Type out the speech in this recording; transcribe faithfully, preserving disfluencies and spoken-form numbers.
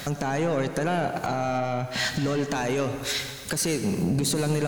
tayo or tara, uh, lol tayo. Kasi gusto lang nila